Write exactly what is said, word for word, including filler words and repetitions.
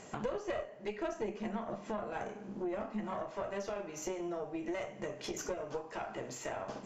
Those that, because they cannot afford, like we all cannot afford, that's why we say no, we let the kids go and work out themselves.